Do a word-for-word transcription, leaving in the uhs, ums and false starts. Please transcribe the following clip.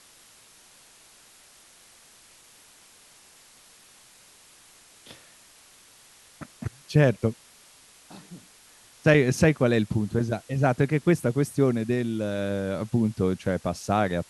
Certo. Sai sai qual è il punto? Esa esatto, è che questa questione del appunto, cioè passare a